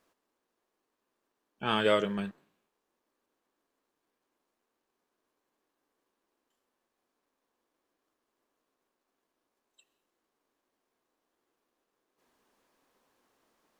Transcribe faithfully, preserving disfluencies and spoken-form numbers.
Ah, yavrum ben.